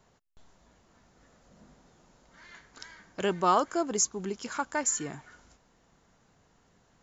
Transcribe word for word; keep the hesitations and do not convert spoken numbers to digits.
рыбалка в республике хакасия